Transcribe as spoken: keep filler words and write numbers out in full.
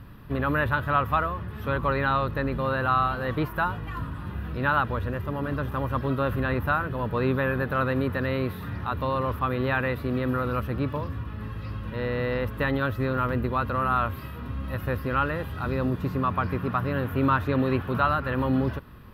Mi nombre es Ángel Alfaro, soy el coordinador técnico de la de pista y nada, pues en estos momentos estamos a punto de finalizar. Como podéis ver detrás de mí tenéis a todos los familiares y miembros de los equipos. Eh, este año han sido unas veinticuatro horas excepcionales, ha habido muchísima participación, encima ha sido muy disputada, tenemos mucho